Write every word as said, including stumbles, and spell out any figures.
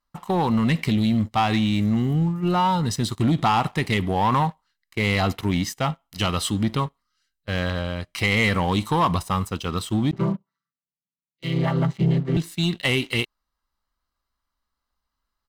Marco non è che lui impari nulla, nel senso che lui parte che è buono, che è altruista già da subito, eh, che è eroico abbastanza già da subito, e alla fine del film è, è